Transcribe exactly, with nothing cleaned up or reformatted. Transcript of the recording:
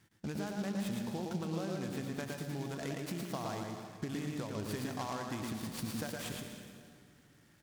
And as I've mentioned, Qualcomm alone has invested more than eighty-five billion dollars in R and D since its inception.